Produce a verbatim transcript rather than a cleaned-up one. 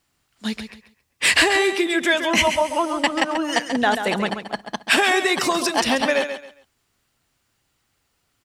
I'm like, hey, can you transfer? Nothing. I'm like, hey, they close in ten minutes.